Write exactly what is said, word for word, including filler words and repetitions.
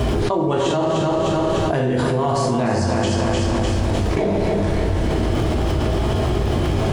أول شرط الإخلاص لله عز وجل.